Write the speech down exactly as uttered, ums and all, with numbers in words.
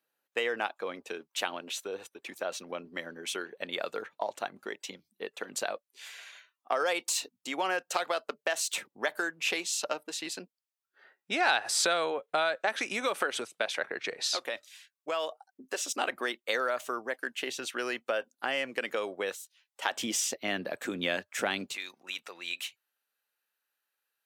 they are not going to challenge the, the two thousand one Mariners or any other all-time great team, it turns out. All right. Do you want to talk about the best record chase of the season? Yeah. So uh, actually, you go first with best record chase. Okay. Well, this is not a great era for record chases, really, but I am going to go with Tatis and Acuna trying to lead the league